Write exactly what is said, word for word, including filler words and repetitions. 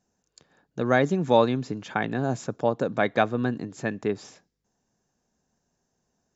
the rising volumes in China are supported by government incentives